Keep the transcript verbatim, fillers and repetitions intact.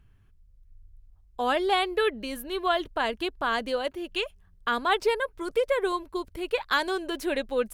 অরল্যাণ্ডোর Disney World পার্কে পা দেওয়া থেকে আমার যেন প্রতিটা রোমকূপ থেকে আনন্দ ঝরে পড়ছে।